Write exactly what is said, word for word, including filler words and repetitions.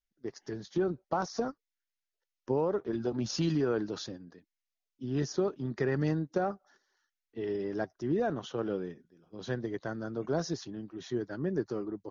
de extensión pasa por el domicilio del docente. Y eso incrementa eh, la actividad no solo de, de los docentes que están dando clases, sino inclusive también de todo el grupo